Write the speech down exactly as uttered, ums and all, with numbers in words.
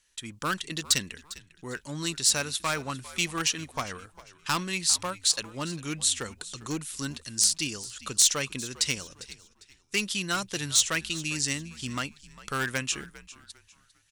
to be burnt into tinder, were it only to satisfy one feverish inquirer, how many sparks at one good stroke a good flint and steel could strike into the tail of it. Think ye not that in striking these in, he might, peradventure,